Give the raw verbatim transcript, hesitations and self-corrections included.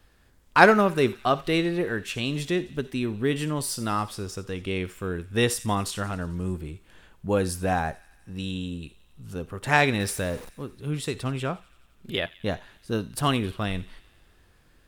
I don't know if they've updated it or changed it, but the original synopsis that they gave for this Monster Hunter movie was that the the protagonist that... Who did you say? Tony Jaa? Yeah. Yeah. So Tony was playing...